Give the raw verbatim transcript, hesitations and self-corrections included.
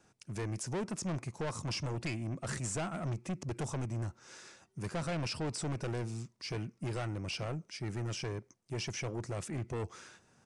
והם יצבו את עצמם ככוח משמעותי, עם אחיזה אמיתית בתוך המדינה. וככה הם משכו את תשומת הלב של איראן למשל, שהבינה שיש אפשרות להפעיל פה